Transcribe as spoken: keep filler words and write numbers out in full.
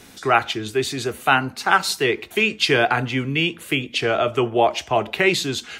scratches. This is a fantastic feature and unique feature of the WatchPod cases.